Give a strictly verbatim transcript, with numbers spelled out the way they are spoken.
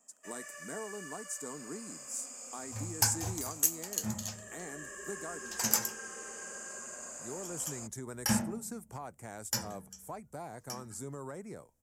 like Marilyn Lightstone Reads, Idea City on the Air, and The Garden Show. You're listening to an exclusive podcast of Fight Back on Zoomer Radio.